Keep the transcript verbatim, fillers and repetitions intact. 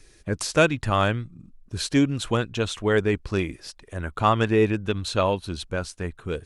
At study time, the students went just where they pleased and accommodated themselves as best they could.